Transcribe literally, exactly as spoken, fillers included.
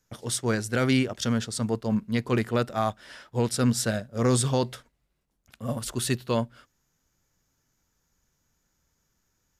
o svoje zdraví a přemýšlel jsem o tom několik let a holt jsem se rozhodl zkusit to.